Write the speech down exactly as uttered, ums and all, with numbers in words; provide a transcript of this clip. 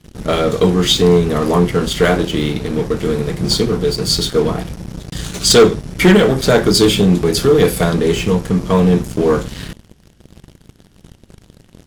of overseeing our long-term strategy and what we're doing in the consumer business Cisco-wide. So Pure Networks acquisition, it's really a foundational component for